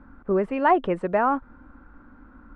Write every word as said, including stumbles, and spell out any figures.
Who is he like, Isabel?